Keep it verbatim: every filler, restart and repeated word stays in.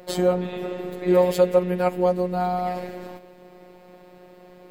Y vamos a terminar jugando una